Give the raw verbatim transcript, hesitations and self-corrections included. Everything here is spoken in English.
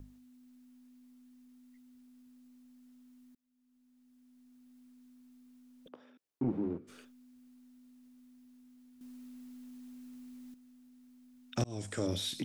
Oh, of course.